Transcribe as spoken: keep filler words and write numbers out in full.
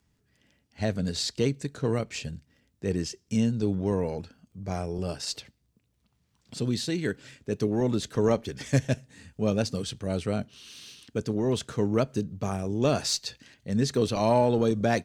having escaped the corruption that is in the world by lust. So we see here that the world is corrupted. Well, that's no surprise, right? But the world's corrupted by lust. And this goes all the way back